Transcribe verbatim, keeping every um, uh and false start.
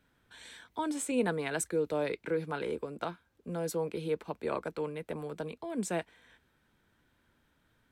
On se siinä mielessä kyllä toi ryhmäliikunta, noi sunkin hip-hop-joogatunnit ja muuta, niin on se